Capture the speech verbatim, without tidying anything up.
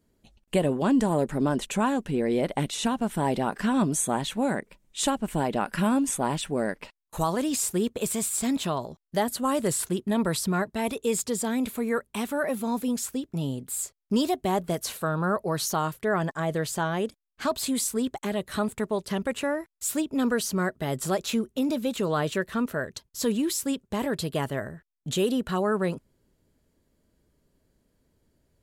Get a one dollar per month trial period at shopify.com slash work. Shopify.com slash work. Quality sleep is essential. That's why the Sleep Number Smart Bed is designed for your ever-evolving sleep needs. Need a bed that's firmer or softer on either side? Helps you sleep at a comfortable temperature? Sleep Number Smart Beds let you individualize your comfort, so you sleep better together. J D Power ranked